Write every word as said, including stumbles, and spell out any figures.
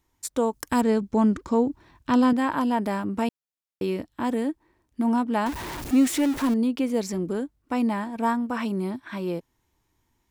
Stock आरो बन्डखौ आलादा आलादा बायनो हायो आरो नङाब्ला मिउचुयेल फान्डनि गेजेरजोंबो बायना रां बाहायनो हायो।